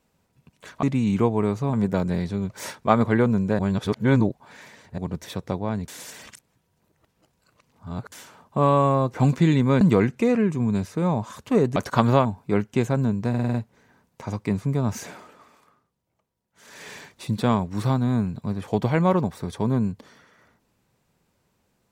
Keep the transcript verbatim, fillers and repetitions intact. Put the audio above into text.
아들이 잃어버려서 합니다. 네, 저 마음에 걸렸는데 원래는 오로 드셨다고 하니. 아, 어, 경필님은 열 개를 주문했어요. 하도 애들 감사해요. 열 개 샀는데 다섯 개는 숨겨놨어요. 진짜 우산은 저도 할 말은 없어요. 저는